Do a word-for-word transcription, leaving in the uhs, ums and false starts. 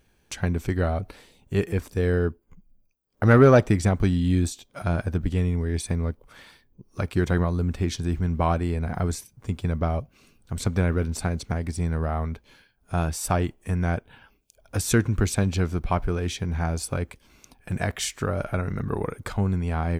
trying to figure out if they're, I mean, I really like the example you used uh, at the beginning where you're saying like, like you were talking about limitations of the human body. And I, I was thinking about um, something I read in Science Magazine around uh, sight, in that a certain percentage of the population has like an extra, I don't remember what, a cone in the eye